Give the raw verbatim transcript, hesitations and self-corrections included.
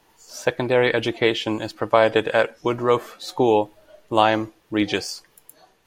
Secondary education is provided at Woodroffe School, Lyme Regis.